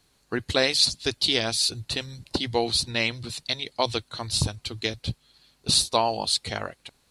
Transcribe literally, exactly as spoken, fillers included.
Replace the T S in Tim Tebow's name with any other constant to get a Star Wars character.